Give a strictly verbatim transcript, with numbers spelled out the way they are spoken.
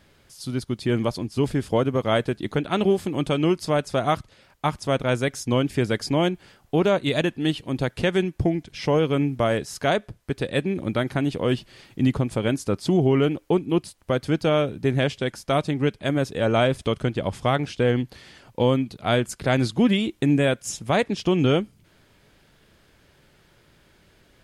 zu diskutieren, was uns so viel Freude bereitet. Ihr könnt anrufen unter null zwei zwei acht acht zwei drei sechs neun vier sechs neun oder ihr addet mich unter kevin punkt scheuren bei Skype. Bitte adden und dann kann ich euch in die Konferenz dazu holen und nutzt bei Twitter den Hashtag StartingGridMSRLive. Dort könnt ihr auch Fragen stellen. Und als kleines Goodie in der zweiten Stunde